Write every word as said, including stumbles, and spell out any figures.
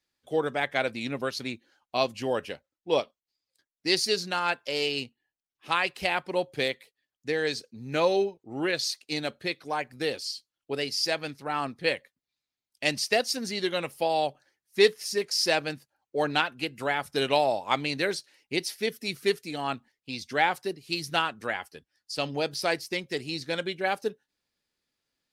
quarterback out of the University of Georgia. Look, this is not a high capital pick. There is no risk in a pick like this with a seventh round pick. And Stetson's either going to fall fifth, sixth, seventh, or not get drafted at all. I mean, there's it's fifty-fifty on he's drafted, he's not drafted. Some websites think that he's going to be drafted.